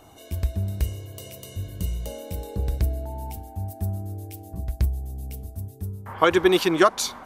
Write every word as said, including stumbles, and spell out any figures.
Heute bin ich in J